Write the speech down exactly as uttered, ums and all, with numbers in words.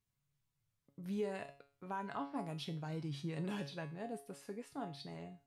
wir waren auch mal ganz schön waldig hier in Deutschland, ne? Das, das vergisst man schnell.